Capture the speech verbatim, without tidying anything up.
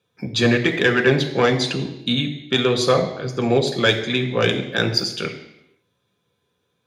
Genetic evidence points to E. pilosa as the most likely wild ancestor.